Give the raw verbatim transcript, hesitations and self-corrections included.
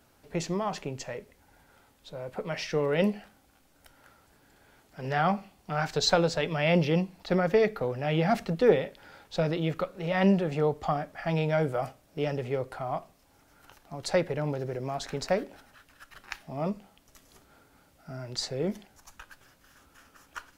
a piece of masking tape. So I put my straw in, and now I have to sellotape my engine to my vehicle. Now you have to do it so that you've got the end of your pipe hanging over the end of your cart. I'll tape it on with a bit of masking tape. One and two